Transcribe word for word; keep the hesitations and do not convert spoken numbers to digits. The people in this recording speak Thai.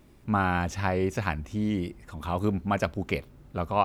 มาใช้สถานที่ของเขาคือมาจากภูเก็ตแล้วก็